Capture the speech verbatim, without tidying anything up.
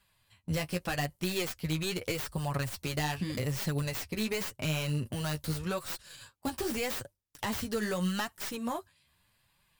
ya que para ti escribir es como respirar, mm. eh, según escribes en uno de tus blogs. ¿Cuántos días ha sido lo máximo